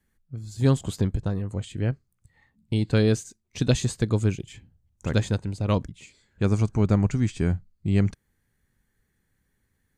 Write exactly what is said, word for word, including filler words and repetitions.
w związku z tym pytaniem właściwie. I to jest, czy da się z tego wyżyć? Tak. Czy da się na tym zarobić? Ja zawsze odpowiadam oczywiście. Jem